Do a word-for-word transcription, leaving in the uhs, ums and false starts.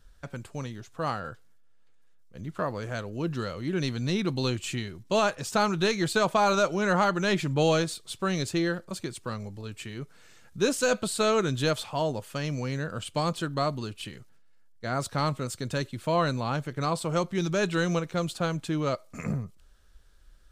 happened twenty years prior, and you probably had a Woodrow. You didn't even need a Blue Chew. But it's time to dig yourself out of that winter hibernation, boys. Spring is here. Let's get sprung with Blue Chew. This episode and Jeff's Hall of Fame wiener are sponsored by Blue Chew. Guys, confidence can take you far in life. It can also help you in the bedroom when it comes time to uh,